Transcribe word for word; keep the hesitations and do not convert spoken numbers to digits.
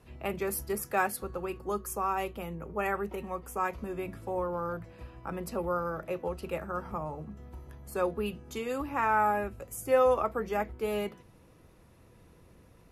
and just discuss what the week looks like and what everything looks like moving forward um, until we're able to get her home. So we do have still a projected